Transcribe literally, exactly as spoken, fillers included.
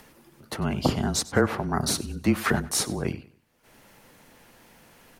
To enhance performance in different ways.